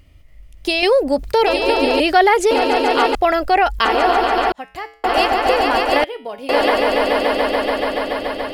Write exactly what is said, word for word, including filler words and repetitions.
କେଉଁ ଗୁପ୍ତ ରତ୍ନ ମିଳିଗଲା ଯେ ଆପଣଙ୍କର ଆୟ ହଠାତ୍ ଏତେ ମାତ୍ରାରେ ବଢ଼ିଗଲା?